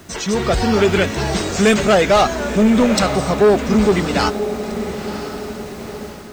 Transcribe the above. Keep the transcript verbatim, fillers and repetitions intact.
지옥 같은 노래들은 글렌 프라이가 공동 작곡하고 부른 곡입니다.